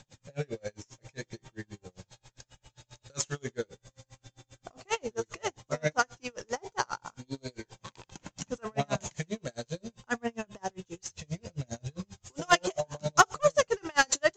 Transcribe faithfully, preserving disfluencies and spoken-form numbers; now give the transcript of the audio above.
Anyways, I can't get greedy though. That's really good. Okay, that's good. I'll right. talk to you later. See you later. Because I'm running wow. out. Can you imagine? I'm running out of battery juice. Can you imagine? No, I can't. Of course I can imagine. I